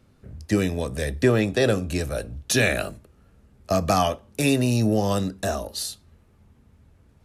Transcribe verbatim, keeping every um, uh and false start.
doing what they're doing. They don't give a damn about anyone else.